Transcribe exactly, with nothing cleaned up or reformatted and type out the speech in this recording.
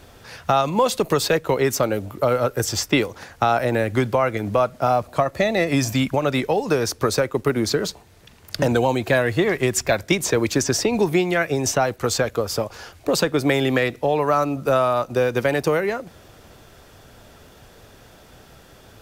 Uh, Mosto Prosecco, it's on a uh, it's a steal uh, and a good bargain. But uh, Carpene is the one of the oldest Prosecco producers. And the one we carry here, it's Cartizze, which is a single vineyard inside Prosecco. So Prosecco is mainly made all around uh, the, the Veneto area.